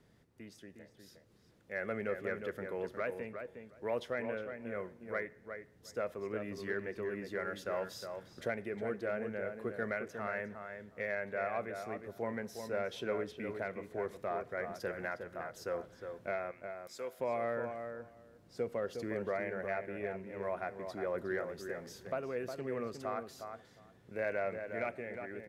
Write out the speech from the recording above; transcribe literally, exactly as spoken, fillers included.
these three things. And let me know if you have different goals, but I think we're all trying to, you know, write stuff a little bit easier, make it a little easier on ourselves. We're trying to get more done in a quicker amount of time, and uh, obviously performance uh, should always be kind of a fourth thought, right, instead of an afterthought. So, um, so far, so far, Stewie and Brian are happy, and, and we're all happy to all agree on these things. By the way, this is going to be one of those talks that um, you're not going to agree with me.